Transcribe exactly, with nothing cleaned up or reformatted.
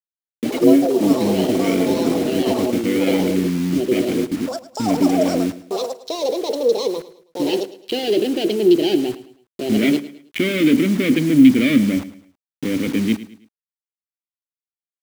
Yo de pronto tengo un microondas. Yo de pronto tengo un microondas. Me arrepentí.